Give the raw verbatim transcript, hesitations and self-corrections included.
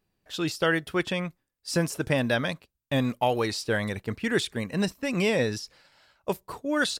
actually started twitching since the pandemic and always staring at a computer screen. And the thing is, of course,